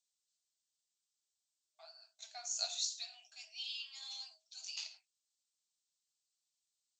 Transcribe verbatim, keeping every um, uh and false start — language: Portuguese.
Olha, por acaso, às vezes depende um bocadinho do dia.